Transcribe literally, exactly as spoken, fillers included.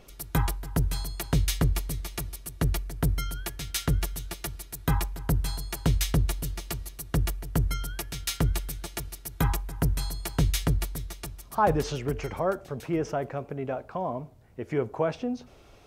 Hi, this is Richard Hart from P S I Company dot com. If you have questions,